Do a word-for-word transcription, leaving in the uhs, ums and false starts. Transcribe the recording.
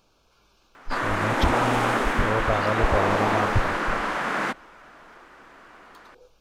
ساندویچ من رو بغل بالن من پارک کن.